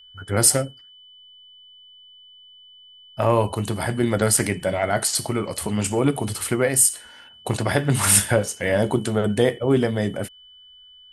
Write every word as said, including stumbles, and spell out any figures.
مدرسة. اه كنت بحب المدرسة جدا على عكس كل الأطفال، مش بقولك كنت طفل بائس. كنت بحب المدرسة يعني. أنا كنت بتضايق قوي لما يبقى